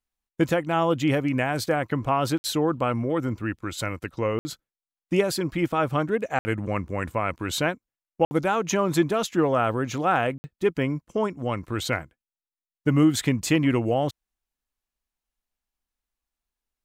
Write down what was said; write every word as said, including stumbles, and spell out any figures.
The technology-heavy NASDAQ Composite soared by more than three percent at the close. The S and P five hundred added one point five percent, while the Dow Jones Industrial Average lagged, dipping zero point one percent. The moves continue to Wall Street.